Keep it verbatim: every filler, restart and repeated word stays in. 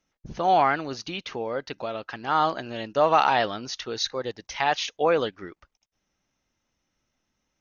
"Thorn" was detoured to Guadalcanal and the Nidova Islands to escort a detached oiler group.